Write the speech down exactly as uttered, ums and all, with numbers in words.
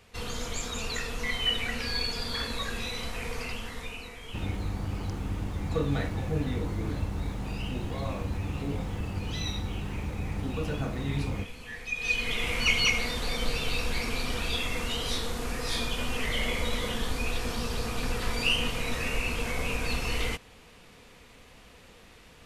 คนใหม่ก็คงดีกว่ากูแหละกูก็กูกูก็จะทำให้ดีที่สุด